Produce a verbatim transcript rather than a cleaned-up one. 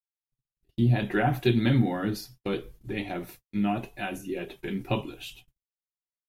He had drafted memoirs, but they have not as yet been published.